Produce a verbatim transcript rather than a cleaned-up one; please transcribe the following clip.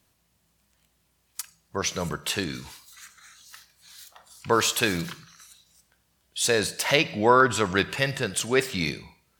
verse number two. Verse two says, take words of repentance with you